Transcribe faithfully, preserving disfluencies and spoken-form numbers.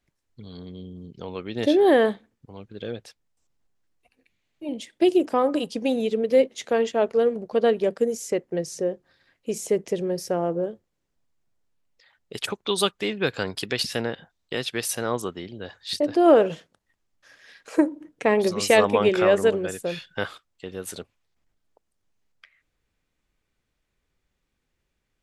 Hmm, Değil olabilir. mi? Olabilir, evet. İlginç. Peki kanka iki bin yirmide çıkan şarkıların bu kadar yakın hissetmesi, hissettirmesi abi. E çok da uzak değil be kanki. Beş sene. Geç beş sene az da değil de işte. E doğru. Kanka bir Z- şarkı Zaman geliyor. Hazır kavramı garip. mısın? Heh, gel hazırım.